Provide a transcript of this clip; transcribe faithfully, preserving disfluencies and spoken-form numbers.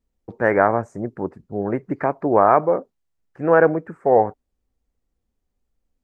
Eu pegava assim, pô, tipo, um litro de catuaba que não era muito forte.